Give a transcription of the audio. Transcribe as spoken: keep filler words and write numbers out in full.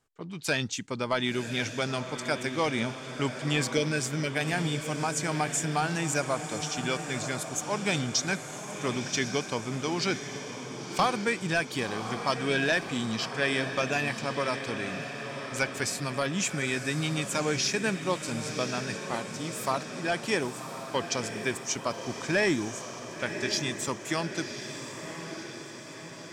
Producenci podawali również błędną podkategorię lub niezgodne z wymaganiami informacje o maksymalnej zawartości lotnych związków organicznych w produkcie gotowym do użytku. Farby i lakiery wypadły lepiej niż kleje w badaniach laboratoryjnych. Zakwestionowaliśmy jedynie niecałe siedem procent zbadanych partii farb i lakierów, podczas gdy w przypadku klejów praktycznie co piąty